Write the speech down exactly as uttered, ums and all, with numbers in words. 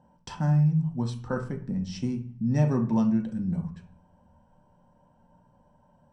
Time was perfect and she never blundered a note.